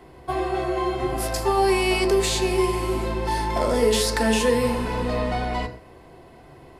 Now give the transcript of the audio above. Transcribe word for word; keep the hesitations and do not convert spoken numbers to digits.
В твоїй душі лиш скажи.